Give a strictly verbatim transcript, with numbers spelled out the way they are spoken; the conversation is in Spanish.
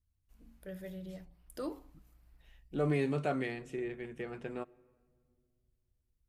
Preferiría. ¿Tú? Lo mismo también, sí, definitivamente no.